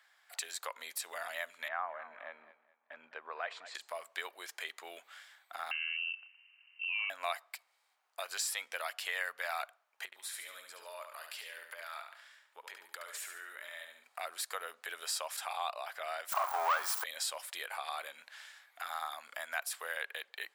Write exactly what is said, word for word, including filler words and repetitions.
has got me to where I am now, and, and, and the relationships I've built with people. Um, and like, I just think that I care about people's feelings a lot. I care about what people go through, and I've just got a bit of a soft heart. Like I've I've always been a softie at heart, and um, and that's where it, it, it